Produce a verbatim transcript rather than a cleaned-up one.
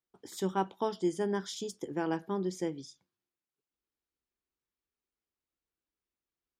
se rapproche des anarchistes vers la fin de sa vie.